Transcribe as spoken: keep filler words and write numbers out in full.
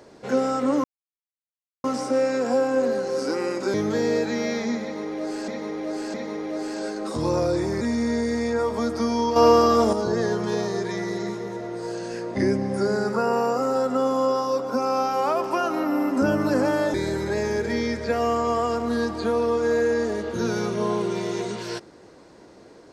से है जिंदगी मेरी ख्वाहिश अब दुआएं मेरी कितना अनोखा बंधन है मेरी जान जो